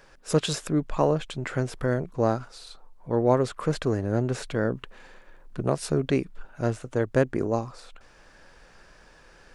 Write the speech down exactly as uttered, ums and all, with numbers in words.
such as through polished and transparent glass, or waters crystalline and undisturbed, but not so deep as that their bed be lost.